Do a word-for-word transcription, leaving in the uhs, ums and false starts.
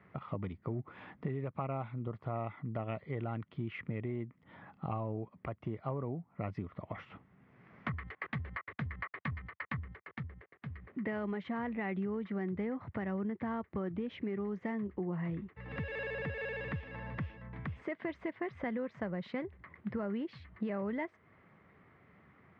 خبرې کوو. د دې لپاره درته دغه اعلان کې شمیرې او پته اورو راځي ورته غوښتو. د مشال رادیو ژوندۍ خبرونه ته په دیش میرو زنګ وهاي صفر صفر سلور سوشل دوویش یولس